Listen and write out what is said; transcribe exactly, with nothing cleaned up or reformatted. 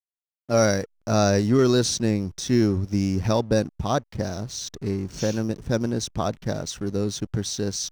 All right. Uh, you are listening to the Hellbent Podcast, a femi- feminist podcast for those who persist